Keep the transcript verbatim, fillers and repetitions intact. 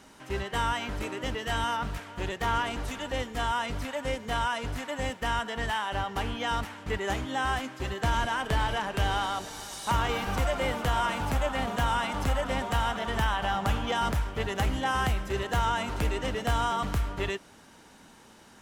To the die, to the da da da, to the die, to the da die, to the da die, to the da da da da da, Maya, to the die, to the da da da da da. Hi, to the da die, to the da die, to the da da da da da, Maya, to the die, to the die, to the da da, to the